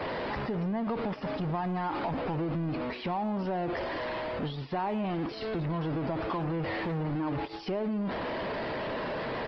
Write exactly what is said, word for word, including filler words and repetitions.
aktywnego poszukiwania odpowiednich książek, zajęć, być może dodatkowych nauczycieli.